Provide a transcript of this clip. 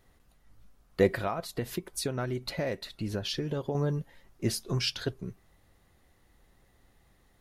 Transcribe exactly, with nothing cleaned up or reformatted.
Der Grad der Fiktionalität dieser Schilderungen ist umstritten.